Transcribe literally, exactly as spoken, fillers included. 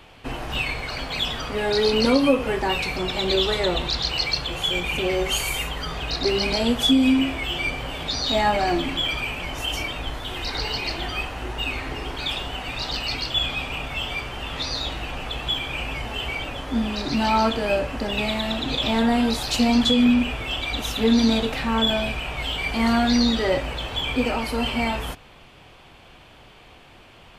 The novel product from Candlewell. This is Renating Helen. Mm, now the the airline is changing its illuminated color, and it also has